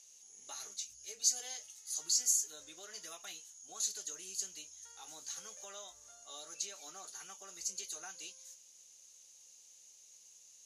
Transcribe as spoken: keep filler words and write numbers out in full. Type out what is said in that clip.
बाहरुची ए विषय रे सविशेष विवरणी देवा पई मो सहित जोड़ी हिचंती आम धान कल रो जे ओनर धान कल मेसिन जे चलांती